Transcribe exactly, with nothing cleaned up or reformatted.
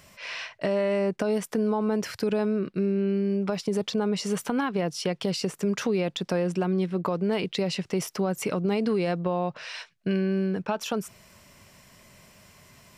to jest ten moment, w którym właśnie zaczynamy się zastanawiać, jak ja się z tym czuję, czy to jest dla mnie wygodne i czy ja się w tej sytuacji odnajduję, bo patrząc